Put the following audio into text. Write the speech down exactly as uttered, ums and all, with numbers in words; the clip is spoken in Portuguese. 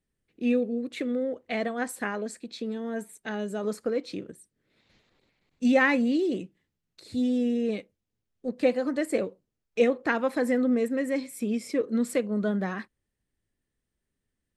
E o último eram as salas que tinham as, as aulas coletivas. E aí que o que que aconteceu? Eu estava fazendo o mesmo exercício no segundo andar.